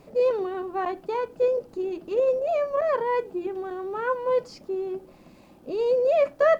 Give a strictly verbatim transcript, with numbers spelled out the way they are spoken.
Родимого тятеньки и не родимого мамочки, и никто